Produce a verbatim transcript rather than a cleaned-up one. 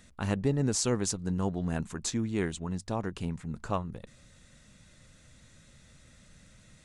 I had been in the service of the nobleman for two years when his daughter came from the convent.